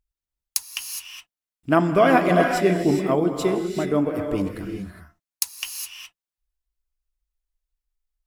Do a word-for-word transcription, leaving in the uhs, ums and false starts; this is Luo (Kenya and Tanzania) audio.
Nam Dhoya en achiel kuom aoche madongo e piny ka.